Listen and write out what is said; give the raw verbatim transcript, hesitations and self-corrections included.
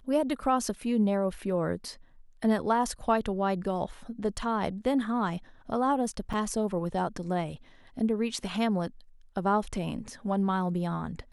We had to cross a few narrow fjords, and at last quite a wide gulf. The tide, then high, allowed us to pass over without delay, and to reach the hamlet of Alftanes, one mile beyond.